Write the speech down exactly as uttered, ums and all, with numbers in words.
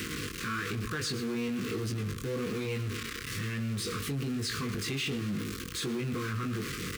uh, impressive win. It was an important win, and I think in this competition to win by one hundred